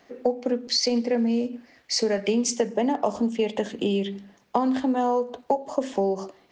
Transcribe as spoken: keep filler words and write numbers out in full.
oproepsentrum hê, sodat dienste binne agt en veertig uur aangemeld, opgevolg